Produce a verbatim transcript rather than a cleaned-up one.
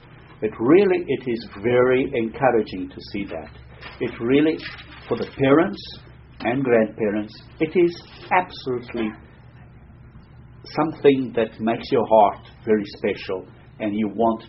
It really, it is very encouraging to see that. It really, for the parents and grandparents, it is absolutely something that makes your heart very special, and you want